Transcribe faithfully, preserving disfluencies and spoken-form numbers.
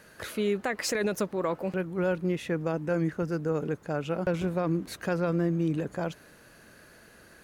krwi tak średnio co pół roku. Regularnie się badam i chodzę do lekarza. Zażywam wskazane mi lekarstwa.